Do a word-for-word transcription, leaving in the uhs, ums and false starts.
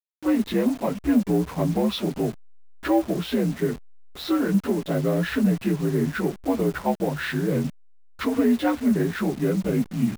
为减缓病毒传播速度，州府限制私人住宅的室内聚会人数不得超过十人，除非家庭人数原本以